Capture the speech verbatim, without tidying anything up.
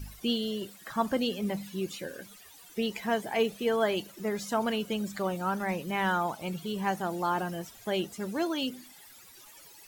the company in the future, because I feel like there's so many things going on right now and he has a lot on his plate to really